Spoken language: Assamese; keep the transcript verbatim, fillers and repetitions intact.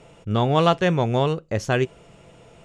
নঙলাতে মঙল এছাৰি